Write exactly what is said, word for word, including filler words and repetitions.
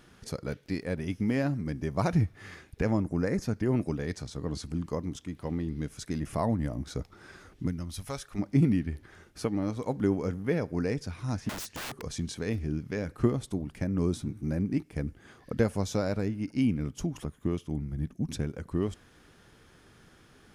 Så, eller det er det ikke mere, men det var det. Der var en rollator, det var en rollator, så kan der selvfølgelig godt måske komme en med forskellige farvenuancer. Men når man så først kommer ind i det, så man også opleve, at hver rollator har sin styrke og sin svaghed. Hver kørestol kan noget, som den anden ikke kan. Og derfor så er der ikke en eller to slags kørestol, men et utal af kørestol.